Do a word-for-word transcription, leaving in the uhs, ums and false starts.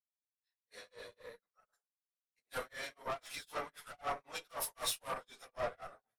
Eu acho que isso vai modificar muito as formas de trabalhar.